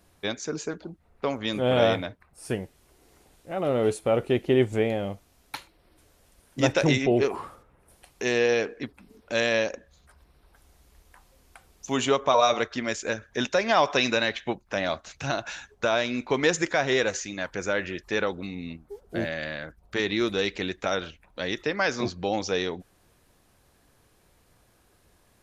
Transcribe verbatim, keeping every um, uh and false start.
eventos eles sempre estão vindo por aí, É, né? sim. É, não, eu espero que, que ele venha E, tá- daqui um e eu- pouco. é, e- é, fugiu a palavra aqui, mas é, ele tá em alta ainda, né? Tipo, tá em alta. Tá, tá em começo de carreira, assim, né? Apesar de ter algum O, é, período aí que ele tá. Aí tem mais o, uns bons aí.